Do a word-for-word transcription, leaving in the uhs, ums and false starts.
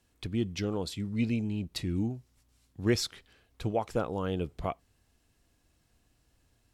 to be a journalist, you really need to risk to walk that line of pro-